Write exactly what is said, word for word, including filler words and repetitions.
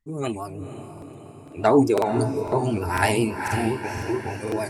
Nhưng mà mình đâu giờ con nó con lại cuối cùng cuối cùng